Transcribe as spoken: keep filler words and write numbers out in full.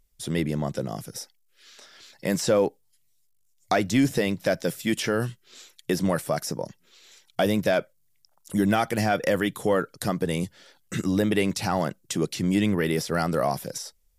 So maybe a month in office. And so I do think that the future is more flexible. I think that you're not going to have every core company limiting talent to a commuting radius around their office.